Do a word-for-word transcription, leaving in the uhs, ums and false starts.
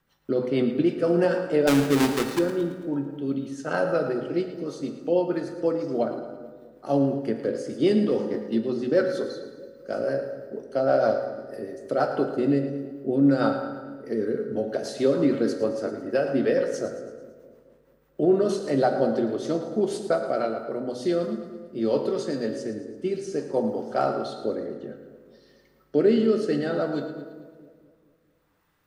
lo que implica una evangelización inculturizada de ricos y pobres por igual, aunque persiguiendo objetivos diversos. Cada, cada estrato tiene una eh, vocación y responsabilidad diversa. Unos en la contribución justa para la promoción y otros en el sentirse convocados por ella. Por ello señala